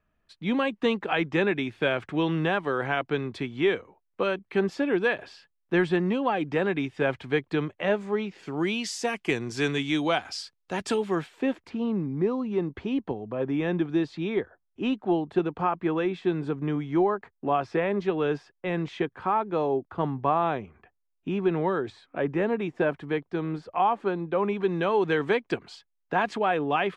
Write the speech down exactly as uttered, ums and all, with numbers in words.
You might think identity theft will never happen to you, but consider this. There's a new identity theft victim every three seconds in the U S That's over fifteen million people by the end of this year, equal to the populations of New York, Los Angeles, and Chicago combined. Even worse, identity theft victims often don't even know they're victims. That's why life